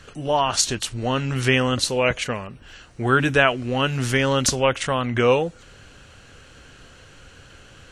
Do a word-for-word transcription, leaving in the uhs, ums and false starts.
lost its one valence electron. Where did that one valence electron go?